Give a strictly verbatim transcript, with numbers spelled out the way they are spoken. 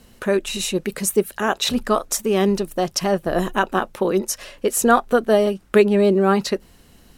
approaches you because they've actually got to the end of their tether at that point. It's not that they bring you in right at